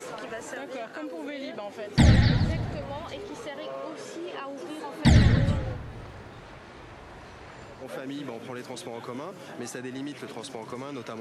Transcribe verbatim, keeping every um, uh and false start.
Qui va servir. D'accord, comme pour Vélib en fait. Exactement, et qui sert aussi à ouvrir en fait. En famille, ben, on prend les transports en commun, mais ça délimite le transport en commun, notamment.